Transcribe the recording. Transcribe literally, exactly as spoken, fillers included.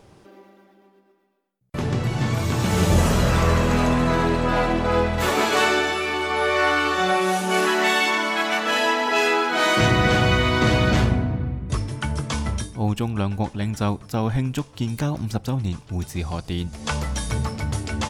澳中兩國領袖就慶祝建交五十週年會致賀電。